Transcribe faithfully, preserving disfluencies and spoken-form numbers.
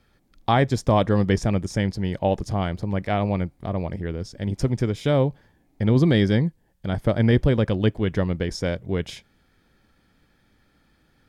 I just thought drum and bass sounded the same to me all the time. So I'm like, I don't want to, I don't want to hear this. And he took me to the show, and it was amazing. And I felt, and they played like a liquid drum and bass set, which